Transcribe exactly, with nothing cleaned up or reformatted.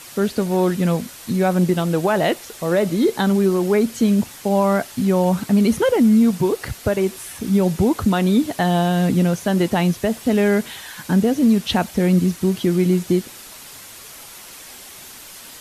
First of all, you know, you haven't been on the wallet already, and we were waiting for your, I mean, it's not a new book, but it's your book, Money, uh, you know, Sunday Times bestseller. And there's a new chapter in this book. You released it